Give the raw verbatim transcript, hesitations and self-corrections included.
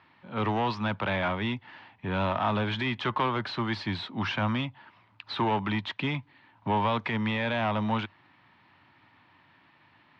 rôzne prejavy, ale vždy čokoľvek súvisí s ušami, sú obličky vo veľkej miere, ale môže